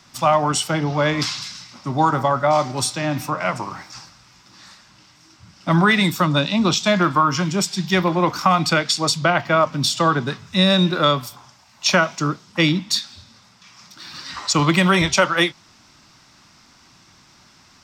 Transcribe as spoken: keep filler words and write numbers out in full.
Flowers fade away. The word of our God will stand forever. I'm reading from the English Standard Version. Just to give a little context, let's back up and start at the end of chapter eight. So we'll begin reading at chapter eight.